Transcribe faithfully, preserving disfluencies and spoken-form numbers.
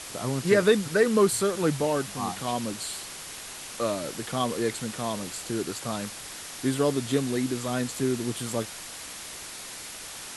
I won't yeah, they they most certainly borrowed from Watch. the comics, uh, the comic the X-Men comics too at this time. These are all the Jim Lee designs too, which is like